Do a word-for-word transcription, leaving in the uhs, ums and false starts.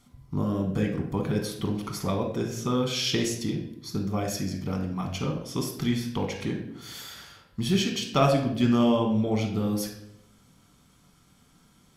на Б група, където са Струмска Слава. Те са шести след двайсет изиграни матча с трийсет точки. Мислиш ли, че тази година може да се